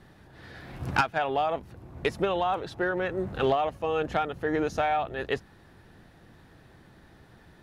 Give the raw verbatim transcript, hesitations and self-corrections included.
I've had a lot of, it's been a lot of experimenting and a lot of fun trying to figure this out, and it, it's